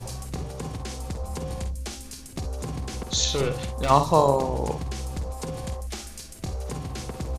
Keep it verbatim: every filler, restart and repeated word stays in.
是，然后